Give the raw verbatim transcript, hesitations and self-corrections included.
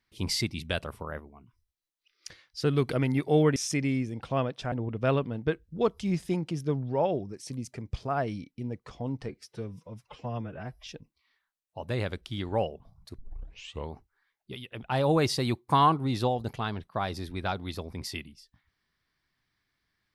making cities better for everyone. So look, I mean, you already cities and climate change or development, but what do you think is the role that cities can play in the context of, of climate action? Well, they have a key role. To, so I always say you can't resolve the climate crisis without resolving cities.